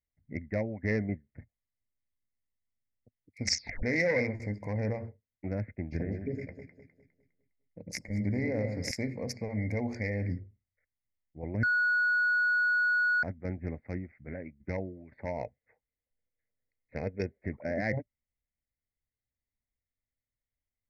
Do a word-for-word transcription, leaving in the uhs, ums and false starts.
الجو جامد. في السعودية ولا في القاهرة؟ لا، عشان اسكندرية. تفرق. اسكندرية في الصيف أصلا جو خيالي. والله ساعات بنزل أصيف بلاقي الجو صعب. ساعات بتبقى قاعد.